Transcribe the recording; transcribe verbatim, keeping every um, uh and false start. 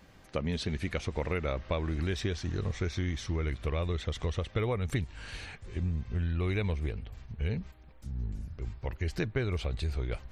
también significa socorrer a Pablo Iglesias, y yo no sé si su electorado, esas cosas, pero bueno, en fin, eh, lo iremos viendo, ¿eh? Porque este Pedro Sánchez, oiga,